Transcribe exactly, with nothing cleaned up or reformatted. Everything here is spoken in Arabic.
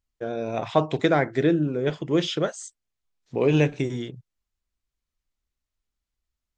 حطه كده على الجريل ياخد وش بس. بقول لك ايه،